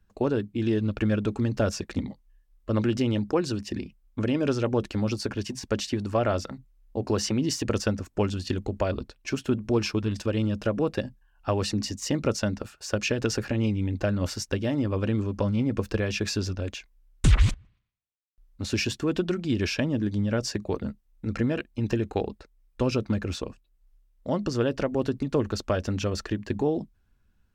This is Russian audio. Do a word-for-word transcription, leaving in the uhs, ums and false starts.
кода или, например, документации к нему. По наблюдениям пользователей, время разработки может сократиться почти в два раза. Около семьдесят процентов пользователей Copilot чувствуют больше удовлетворения от работы, а восемьдесят семь процентов сообщают о сохранении ментального состояния во время выполнения повторяющихся задач. Но существуют и другие решения для генерации кода. Например, IntelliCode, тоже от Microsoft. Он позволяет работать не только с Python, JavaScript и Go,